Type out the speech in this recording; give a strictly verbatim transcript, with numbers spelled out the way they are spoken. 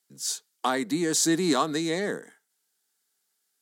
Idea City on the Air.